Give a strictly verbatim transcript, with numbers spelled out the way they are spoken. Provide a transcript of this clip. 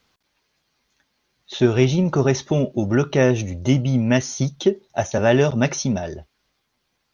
Ce régime correspond au blocage du débit massique à sa valeur maximale.